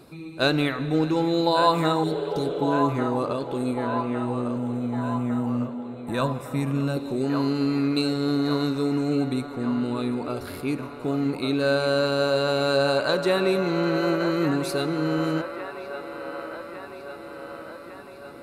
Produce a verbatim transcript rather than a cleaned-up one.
أن اعبدوا الله واتقوه وأطيعون يغفر لكم من ذنوبكم ويؤخركم إلى أجل مسمى